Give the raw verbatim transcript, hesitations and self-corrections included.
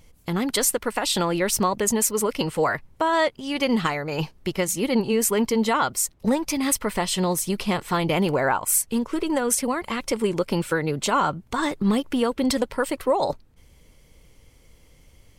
And I'm just the professional your small business was looking for. But you didn't hire me because you didn't use LinkedIn Jobs. LinkedIn has professionals you can't find anywhere else, including those who aren't actively looking for a new job, but might be open to the perfect role.